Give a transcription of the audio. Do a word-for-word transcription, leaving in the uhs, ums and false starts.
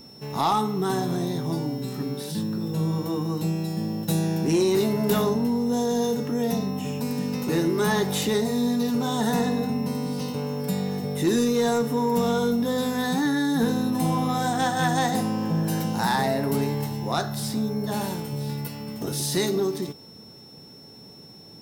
On my way home from school, leaning over the bridge with my chin in my hands, too young for wondering why I'd wait what seemed as a signal to